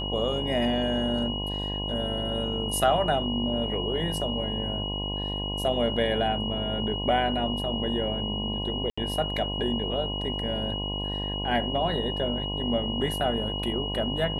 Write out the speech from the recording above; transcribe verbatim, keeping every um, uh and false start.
Ở Nga uh, sáu năm rưỡi, xong rồi uh, xong rồi về làm uh, được ba năm, xong bây giờ chuẩn bị xách cặp đi nữa thì uh, ai cũng nói vậy hết trơn ấy. Nhưng mà biết sao giờ, kiểu cảm giác